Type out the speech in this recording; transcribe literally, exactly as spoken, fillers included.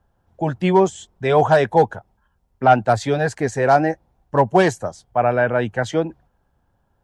cultivos de hoja de coca, plantaciones que serán propuestas para la erradicación